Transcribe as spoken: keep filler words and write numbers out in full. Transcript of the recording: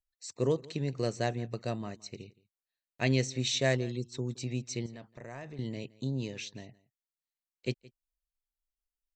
с кроткими глазами Богоматери. Они освещали лицо удивительно правильное и нежное. Эти